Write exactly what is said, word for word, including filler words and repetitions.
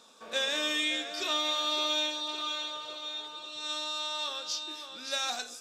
ای کاش لحظه